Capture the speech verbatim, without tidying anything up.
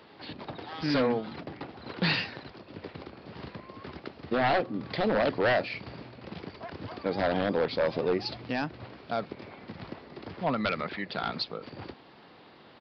Hmm. So... yeah, I kind of like Rush. Knows how to handle herself, at least. Yeah? I've only met him a few times, but...